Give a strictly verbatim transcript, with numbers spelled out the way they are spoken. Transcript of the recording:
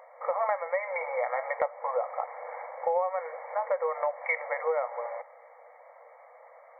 คือข้างในมันไม่มีอ่ะมันเป็นตะเปลือกอ่ะเพราะว่ามันน่าจะโดนนกกินไปด้วยอ่ะมึง